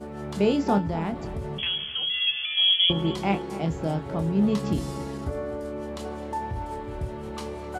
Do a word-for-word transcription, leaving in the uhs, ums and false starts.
Based on that, we act as a community.